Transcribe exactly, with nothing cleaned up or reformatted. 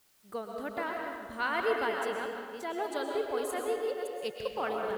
ଗନ୍ଧଟା ଭାରି ବାଜିଲା। ଚାଲ ଜଲ୍ଦି ପଇସା ଦେଇକି ଏଠୁ ପଳେଇବା।